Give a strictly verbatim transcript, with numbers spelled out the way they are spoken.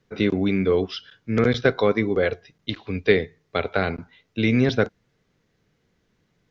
operatiu Windows no és de codi obert i conté, per tant, línies de codi obertes.